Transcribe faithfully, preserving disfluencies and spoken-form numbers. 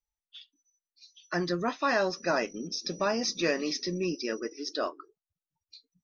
under Raphael's guidance, Tobias journeys to Media with his dog.